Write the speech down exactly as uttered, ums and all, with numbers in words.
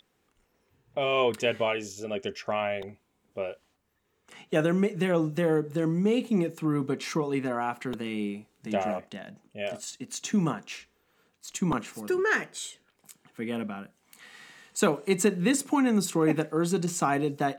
Oh, dead bodies isn't like they're trying, but yeah, they're they're they're they're making it through, but shortly thereafter they they Die. drop dead. Yeah, it's it's too much. It's too much for it's them. Too much. Forget about it. So it's at this point in the story that Urza decided that